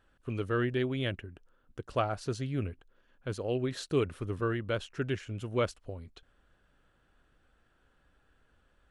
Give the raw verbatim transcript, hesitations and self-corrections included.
From the very day we entered, the class as a unit has always stood for the very best traditions of West Point.